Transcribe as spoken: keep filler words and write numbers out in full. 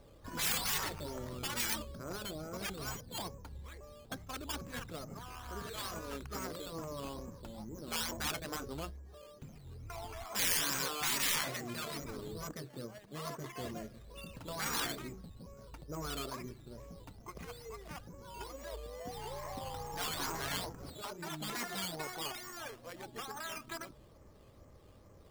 Caralho. Pode bater, cara. Cara, tem mais uma. Não aqueceu, não aqueceu, velho. Não era hora disso. Não era hora disso, velho.